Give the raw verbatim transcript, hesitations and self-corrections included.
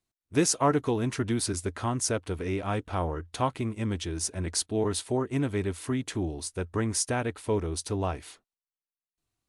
This article introduces the concept of A I-powered talking images and explores four innovative free tools that bring static photos to life.